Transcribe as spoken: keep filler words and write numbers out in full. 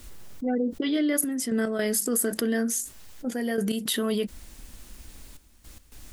Claro, y tú ya le has mencionado esto, o sea, tú le has, o sea, le has dicho, oye,